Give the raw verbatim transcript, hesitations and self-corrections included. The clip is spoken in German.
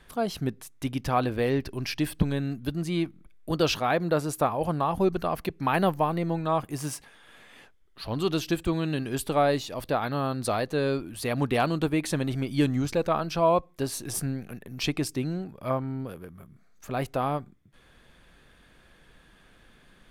Mit Digitale Welt und Stiftungen, würden Sie unterschreiben, dass es da auch einen Nachholbedarf gibt? Meiner Wahrnehmung nach ist es schon so, dass Stiftungen in Österreich auf der einen oder anderen Seite sehr modern unterwegs sind. Wenn ich mir Ihr Newsletter anschaue, das ist ein, ein schickes Ding. Ähm, vielleicht da